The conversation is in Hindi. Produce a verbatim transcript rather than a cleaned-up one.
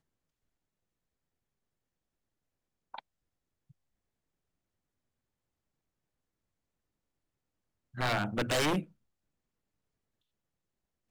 हाँ बताइए।